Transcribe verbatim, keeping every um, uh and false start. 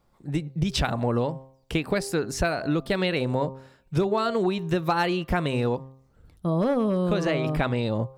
D- diciamolo che questo sarà, lo chiameremo The One with the Vari Cameo. Oh. Cos'è il cameo?